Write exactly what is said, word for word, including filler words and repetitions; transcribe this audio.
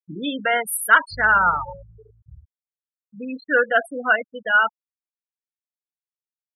Liebe Sascha, wie schön, dass du heute da